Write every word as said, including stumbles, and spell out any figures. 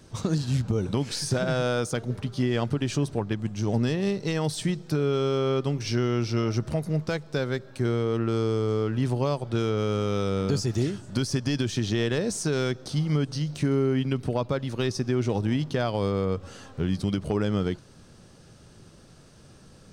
du bol. Donc ça, ça compliquait un peu les choses pour le début de journée. Et ensuite, euh, donc je, je, je prends contact avec euh, le livreur de, de C D de C D de chez G L S euh, qui me dit qu'il ne pourra pas livrer les C D aujourd'hui car euh, ils ont des problèmes avec